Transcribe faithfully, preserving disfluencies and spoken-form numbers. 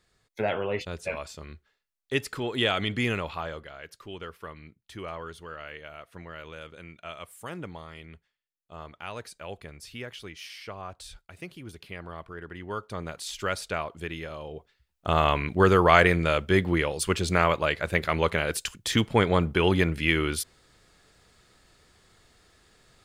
for that relationship. That's awesome. It's cool. Yeah. I mean, being an Ohio guy, it's cool. They're from two hours where I, uh, from where I live. And uh, a friend of mine, um, Alex Elkins, he actually shot, I think he was a camera operator, but he worked on that Stressed Out video um, where they're riding the big wheels, which is now at like, I think I'm looking at, it's two point one billion views.